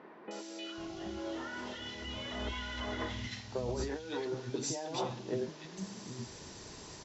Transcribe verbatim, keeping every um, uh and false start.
Uh, what you heard was the piano. It,